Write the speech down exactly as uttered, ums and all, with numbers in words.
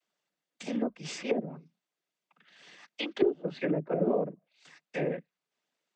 que lo quisieron. Incluso si el operador eh,